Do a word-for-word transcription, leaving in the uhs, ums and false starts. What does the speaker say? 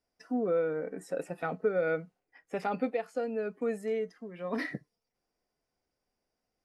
tout, euh, ça, ça fait un peu, euh, ça fait un peu personne posée et tout, genre.